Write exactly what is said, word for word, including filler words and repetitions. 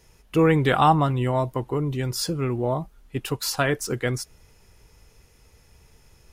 During the Armagnac-Burgundian Civil War he took sides against